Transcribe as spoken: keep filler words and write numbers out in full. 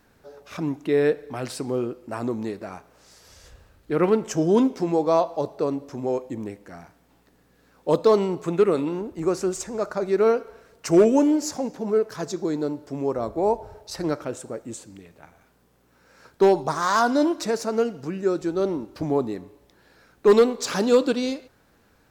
함께 말씀을 나눕니다. 여러분, 좋은 부모가 어떤 부모입니까? 어떤 분들은 이것을 생각하기를 좋은 성품을 가지고 있는 부모라고 생각할 수가 있습니다. 또 많은 재산을 물려주는 부모님, 또는 자녀들이